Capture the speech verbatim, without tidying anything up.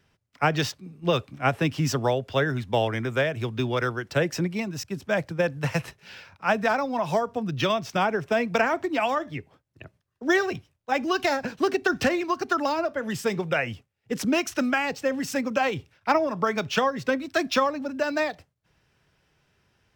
I just, look, I think he's a role player who's bought into that. He'll do whatever it takes. And, again, this gets back to that. that I, I don't want to harp on the John Snyder thing, but how can you argue? Yeah. Really? Like, look at look at their team. Look at their lineup every single day. It's mixed and matched every single day. I don't want to bring up Charlie's name. You think Charlie would have done that?